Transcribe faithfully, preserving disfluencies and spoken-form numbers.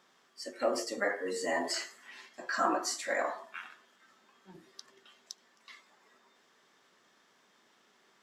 supposed to represent a comet's trail.